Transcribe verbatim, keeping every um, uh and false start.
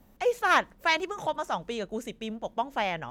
ไอสัตว์แฟนที่เพิ่งคบมาสองปีกับกูสิบปีมึงปกป้องแฟนเหรอ